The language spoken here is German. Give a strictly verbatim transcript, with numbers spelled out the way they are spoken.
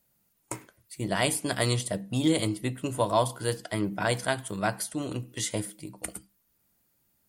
Sie leisten eine stabile Entwicklung, vorausgesetzt einen Beitrag zu Wachstum und Beschäftigung.